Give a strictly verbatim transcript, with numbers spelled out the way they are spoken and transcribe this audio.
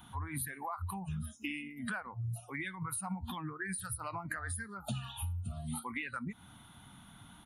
provincia del Huasco. Y claro, hoy día conversamos con Lorencia Salamanca Becerra, porque ella también